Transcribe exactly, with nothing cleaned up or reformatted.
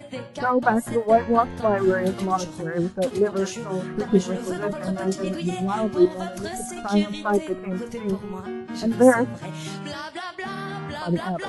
Go back to the White Rock Library Monastery with that liver so freaking requisition and then wildly when the triumph side became king. And there, on the apple.